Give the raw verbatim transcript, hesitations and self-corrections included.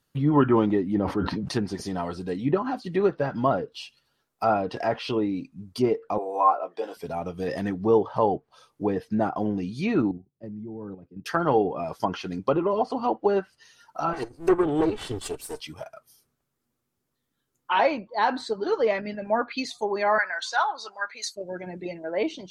you were doing it, you know, for ten, sixteen hours a day. You don't have to do it that much uh, to actually get a lot of benefit out of it. And it will help with not only you and your like internal uh, functioning, but it'll also help with uh, the relationships that you have. I absolutely. I mean, the more peaceful we are in ourselves, the more peaceful we're going to be in relationships.